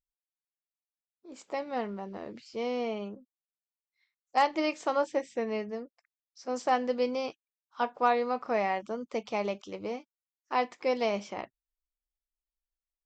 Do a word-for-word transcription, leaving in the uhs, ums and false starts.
İstemiyorum ben öyle bir şey. Ben direkt sana seslenirdim. Sonra sen de beni akvaryuma koyardın, tekerlekli bir. Artık öyle yaşar.